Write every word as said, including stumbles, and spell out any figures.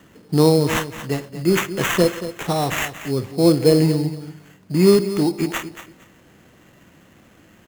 knows that this asset class will hold value due to its